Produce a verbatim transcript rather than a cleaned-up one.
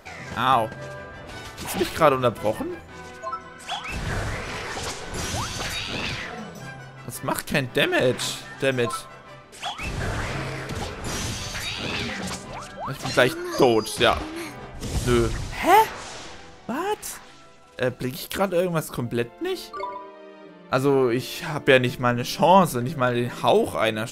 Au. Hast du mich gerade unterbrochen? Das macht kein Damage. Damage. Ich bin gleich tot, ja. Nö. Hä? Was? Äh, blinke ich gerade irgendwas komplett nicht? Also, ich habe ja nicht mal eine Chance, nicht mal den Hauch einer